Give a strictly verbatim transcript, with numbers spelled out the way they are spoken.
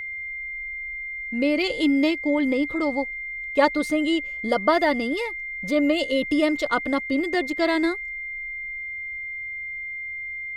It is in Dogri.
मेरे इन्ने कोल नेईं खड़ोवो! क्या तुसें गी लब्भा दा नेईं ऐ जे में ए टी ऐम्म च अपना पिन दर्ज करा ना आं?